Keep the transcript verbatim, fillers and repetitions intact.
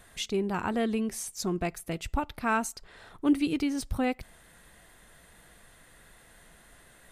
Stehen da alle Links zum Backstage Podcast und wie ihr dieses Projekt